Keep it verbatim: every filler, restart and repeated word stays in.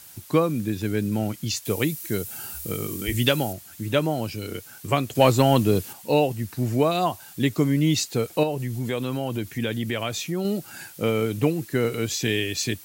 comme des événements historiques, euh, évidemment. Évidemment, je, vingt-trois ans de, hors du pouvoir, les communistes hors du gouvernement depuis la libération, euh, donc euh, c'est, c'est